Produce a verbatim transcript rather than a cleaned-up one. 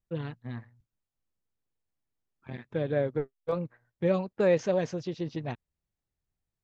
是，嗯，哎，对对，不用不用对社会失去信心的。